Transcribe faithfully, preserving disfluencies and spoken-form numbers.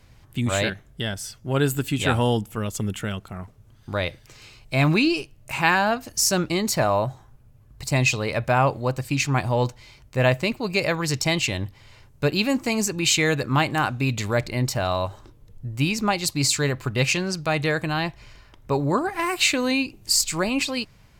Future, right? Yes. What does the future yeah. hold for us on the trail, Carl? Right. And we have some intel, potentially, about what the future might hold that I think will get everybody's attention. But even things that we share that might not be direct intel, these might just be straight-up predictions by Derek and I. But we're actually strangely